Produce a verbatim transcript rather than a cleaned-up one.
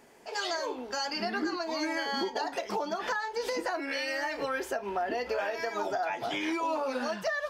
なんか借りれるかもしれない。だってこの感じでさ、恋愛ボルさんまれって言われてもさ、気持ち悪